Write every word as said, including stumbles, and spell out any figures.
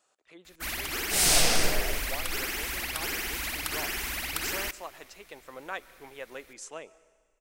page of the table. Why the golden copper richly wrought, which Lancelot had taken from a knight whom he had lately slain.